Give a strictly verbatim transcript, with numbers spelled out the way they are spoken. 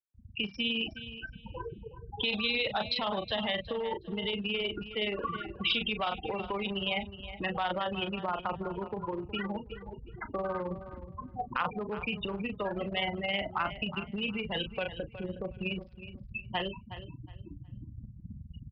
किसी के लिए अच्छा होता है तो मेरे लिए इससे खुशी की बात और कोई नहीं है। मैं बार बार यही बात आप लोगों को बोलती हूँ। तो आप लोगों की जो भी प्रॉब्लम है, मैं आपकी जितनी भी हेल्प कर सकती हूँ तो प्लीज हेल्प हेल्प